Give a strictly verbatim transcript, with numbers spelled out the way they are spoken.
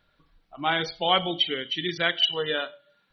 Emmaus Bible Church. It is actually a,